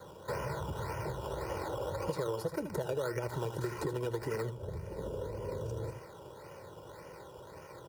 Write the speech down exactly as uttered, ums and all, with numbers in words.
Okay, was that the dagger I got from like the beginning of the game?